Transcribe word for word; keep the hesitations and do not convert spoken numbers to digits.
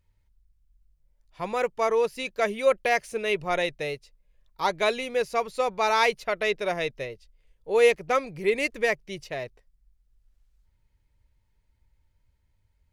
हमर पड़ोसी कहियो टैक्स नहि भरैत अछि आ गलीमे सबसँ बड़ाई छँटैत रहैत अछि। ओ एकदम घृणित व्यक्ति छथि।